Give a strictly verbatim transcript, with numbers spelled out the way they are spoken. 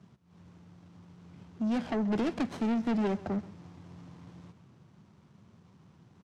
Ехал грека через реку.